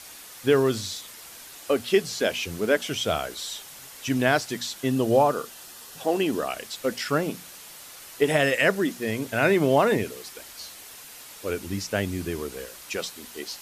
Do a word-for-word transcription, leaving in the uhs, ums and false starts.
there was a kids session with exercise, gymnastics in the water, pony rides, a train. It had everything, and I didn't even want any of those things. But at least I knew they were there, just in case